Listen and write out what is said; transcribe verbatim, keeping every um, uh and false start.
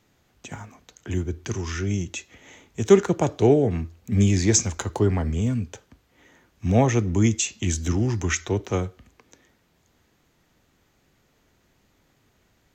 тянут, любят дружить. И только потом, неизвестно в какой момент, может быть, из дружбы что-то